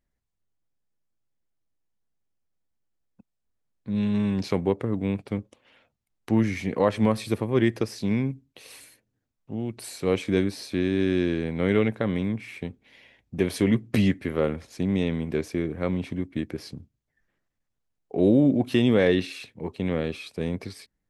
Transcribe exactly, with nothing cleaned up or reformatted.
Hum, isso é uma boa pergunta. Puxa, eu acho que meu artista favorito, assim. Putz, eu acho que deve ser. Não ironicamente. Deve ser o Lil Peep, velho. Sem meme. Deve ser realmente o Lil Peep, assim. Ou o Kanye West. Ou o Kanye West. Tá entre.